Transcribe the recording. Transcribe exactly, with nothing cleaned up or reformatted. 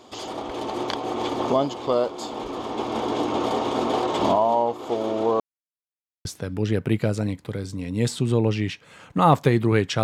plunge clutch, all four. Božie prikázanie, ktoré znie nesúdzoložíš. No a v tej druhej časti